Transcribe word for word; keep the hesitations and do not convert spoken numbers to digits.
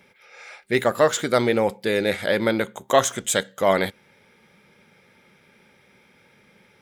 Vika kaksikymmentä minuuttia, niin ei mennyt kuin kaksikymmentä sekkaa, niin